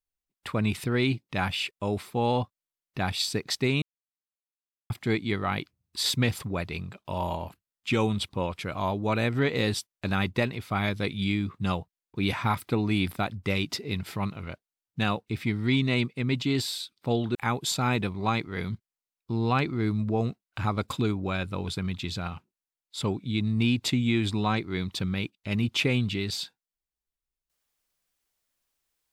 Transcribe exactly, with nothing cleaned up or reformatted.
twenty-three dash oh four dash sixteen. After it, you write Smith wedding or Jones portrait or whatever it is, an identifier that you know, but you have to leave that date in front of it. Now, if you rename images folded outside of Lightroom, Lightroom won't have a clue where those images are. So you need to use Lightroom to make any changes